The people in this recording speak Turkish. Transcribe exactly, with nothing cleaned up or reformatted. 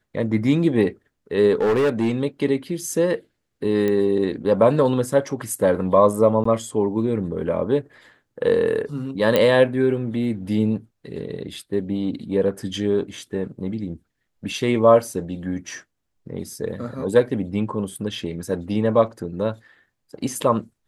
Yani dediğin gibi e, oraya değinmek gerekirse e, ya ben de onu mesela çok isterdim. Bazı zamanlar sorguluyorum böyle abi. E, Hı hı. Yani eğer diyorum bir din e, işte bir yaratıcı işte ne bileyim bir şey varsa bir güç neyse Aha. özellikle bir din konusunda şey mesela dine baktığında mesela İslam